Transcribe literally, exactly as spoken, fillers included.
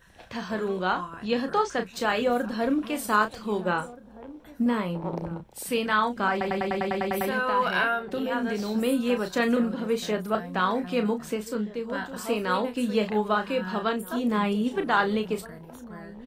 ठहरूंगा, यह तो सच्चाई और धर्म के साथ होगा। नाइन सेनाओं का है। तुम इन दिनों में ये वचन उन भविष्यद्वक्ताओं के मुख से सुनते हो जो सेनाओं के यहोवा के भवन की नाईव डालने के